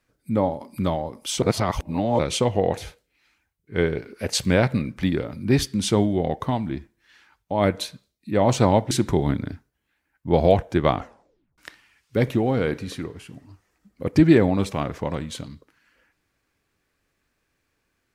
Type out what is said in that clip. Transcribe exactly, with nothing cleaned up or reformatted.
når, når så, når er så hårdt, øh, at smerten bliver næsten så uoverkommelig, og at jeg også har oplevet på hende, hvor hårdt det var. Hvad gjorde jeg i de situationer? Og det vil jeg understrege for dig, Isam.